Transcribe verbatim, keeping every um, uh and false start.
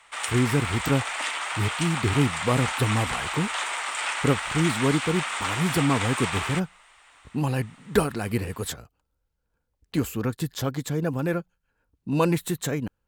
फ्रिजरभित्र यति धेरै बरफ जम्मा भएको र फ्रिज वरिपरि पानी जम्मा भएको देखेर मलाई डर लागिरहेको छ। त्यो सुरक्षित छ कि छैन भनेर म निश्चित छैन।